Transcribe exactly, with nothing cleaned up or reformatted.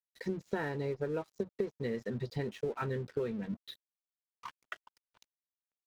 concern over loss of business and potential unemployment.